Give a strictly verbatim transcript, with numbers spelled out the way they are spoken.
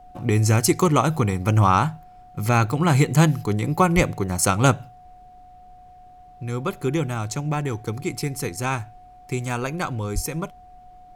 đến giá trị cốt lõi của nền văn hóa và cũng là hiện thân của những quan niệm của nhà sáng lập. Nếu bất cứ điều nào trong ba điều cấm kỵ trên xảy ra, thì nhà lãnh đạo mới sẽ mất